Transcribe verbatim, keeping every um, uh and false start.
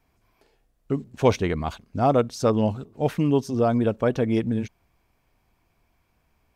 Vorschläge machen. Ja, das ist also noch offen sozusagen, wie das weitergeht mit den